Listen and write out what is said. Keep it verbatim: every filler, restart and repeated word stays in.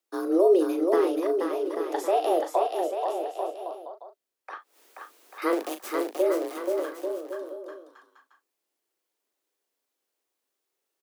on luminen taikainen, mutta se ei ole. Hän hän hän